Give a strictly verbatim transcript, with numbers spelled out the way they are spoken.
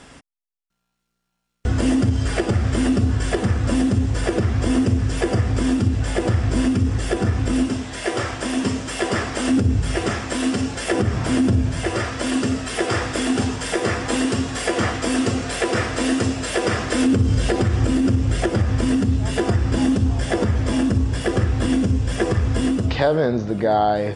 Kevin's the guy